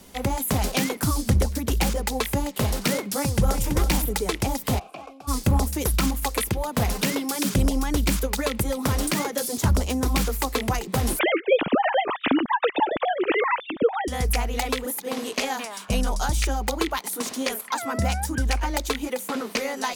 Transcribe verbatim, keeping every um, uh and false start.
In the cone with the pretty edible fat cat. Good brain, well, can I pass it them? F-cat. I'm throwing fits, I'm a fucking sport brat. Give me money, give me money, this the real deal, honey. So a dozen chocolate in the motherfucking white bunny. Little daddy, let me whisper in your ear. Ain't no usher, but we bout to switch gears. Arch my back, toot it up, I let you hit it from the rear like